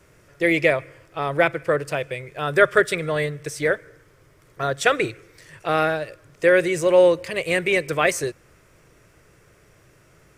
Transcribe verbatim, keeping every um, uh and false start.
There you go, uh, rapid prototyping. Uh, they're approaching a million this year. Uh, Chumby, uh, there are these little kind of ambient devices.